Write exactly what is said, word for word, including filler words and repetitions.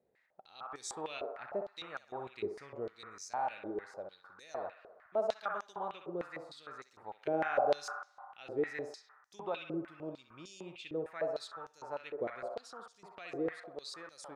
A pessoa até tem a boa intenção de organizar ali o orçamento dela, mas acaba tomando algumas decisões equivocadas, às vezes tudo ali muito no limite, não faz as contas adequadas. Quais são os principais erros que você, na sua